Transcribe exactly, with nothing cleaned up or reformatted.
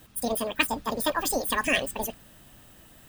Stevenson requested that it be sent overseas several times, but his